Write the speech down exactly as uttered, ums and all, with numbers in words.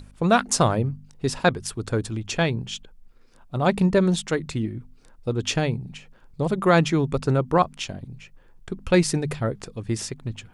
From that time, his habits were totally changed, and I can demonstrate to you that a change, not a gradual but an abrupt change, took place in the character of his signature.